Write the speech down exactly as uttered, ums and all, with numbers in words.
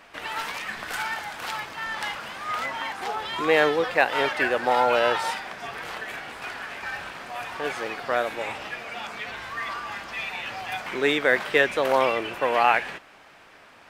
Man, look how empty the mall is. This is incredible. Leave our kids alone, Barack.